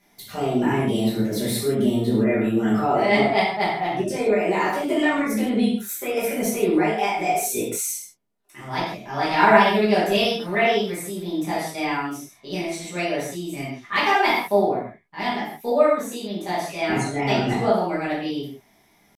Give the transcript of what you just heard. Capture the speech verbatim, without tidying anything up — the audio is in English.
Playing mind games with us or squid games or whatever you wanna call it, but I can tell you right now, I think the number is gonna be stay it's gonna stay right at that six. I like it. I like it. All right, here we go. Danny Gray receiving touchdowns. Again, it's just regular season. I got him at four. I got him at four receiving touchdowns. I think two of them are going to be